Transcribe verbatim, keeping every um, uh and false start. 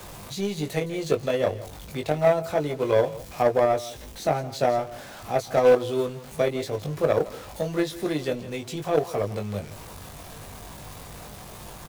जि जिथाइनि जोबनायाव बिथाङा खालिबोल' आवाज, शहंशाह, आज का अर्जुन बायदि सावथुनफोराव अमरीश पुरीजों नैथि फाव खालामदोंमोन।